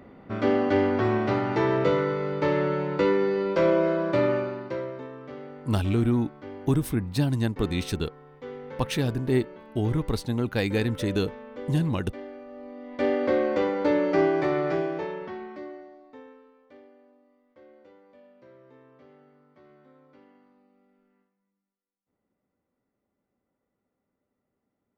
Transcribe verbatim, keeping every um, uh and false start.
നല്ലൊരു ഒരു ഫ്രിഡ്ജാണ് ഞാൻ പ്രതീക്ഷിച്ചത്, പക്ഷേ അതിന്റെ ഓരോ പ്രശ്നങ്ങൾ കൈകാര്യം ചെയ്ത് ഞാൻ മടുത്തു.